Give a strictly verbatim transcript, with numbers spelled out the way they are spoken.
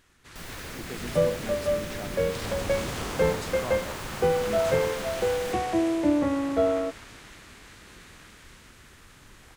Because it's what makes me travel this product.